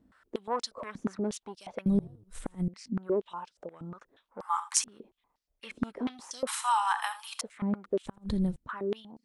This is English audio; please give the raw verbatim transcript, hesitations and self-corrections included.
The watercourses must be getting low, friend, in your part of the world, remarked he. If you come so far only to find the fountain of Pyrene,